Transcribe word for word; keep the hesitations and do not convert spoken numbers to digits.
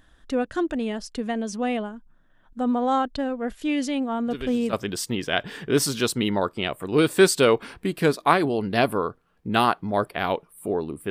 to accompany us to Venezuela, the mulatto refusing on the plea... Nothing to sneeze at. This is just me marking out for Lufisto, because I will never not mark out for Lufisto.